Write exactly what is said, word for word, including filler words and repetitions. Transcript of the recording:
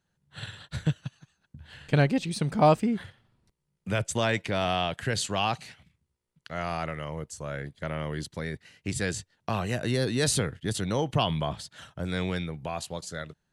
Can I get you some coffee? That's like uh, Chris Rock. Uh, I don't know. It's like, I don't know. He's playing. He says, oh, yeah, yeah, yes, sir. Yes, sir. No problem, boss. And then when the boss walks out,